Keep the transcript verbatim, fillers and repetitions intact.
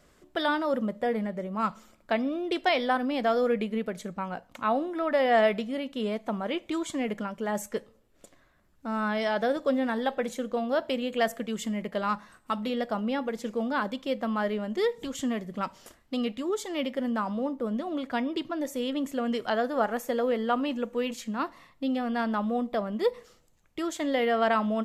சிம்பிளான ஒரு மெத்தட் என்ன தெரியுமா, கண்டிப்பாக எல்லாருமே ஏதாவது ஒரு டிகிரி படிச்சிருப்பாங்க. அவங்களோட டிகிரிக்கு ஏற்ற மாதிரி டியூஷன் எடுக்கலாம் கிளாஸ்க்கு. அதாவது கொஞ்சம் நல்லா படிச்சிருக்கவங்க பெரிய கிளாஸ்க்கு டியூஷன் எடுக்கலாம், அப்படி இல்லை கம்மியாக படிச்சிருக்கவங்க அதுக்கேற்ற மாதிரி வந்து டியூஷன் எடுத்துக்கலாம். நீங்கள் டியூஷன் எடுக்கிற இந்த அமௌண்ட் வந்து உங்களுக்கு கண்டிப்பாக அந்த சேவிங்ஸில் வந்து, அதாவது வர செலவு எல்லாமே இதில் போயிடுச்சுன்னா நீங்கள் வந்து அந்த அமௌண்ட்டை வந்து டியூஷனில் வர அமௌண்ட்